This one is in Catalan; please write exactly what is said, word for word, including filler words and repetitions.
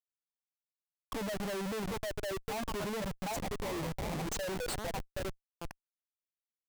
com a agraïment com a agraïment podria passar per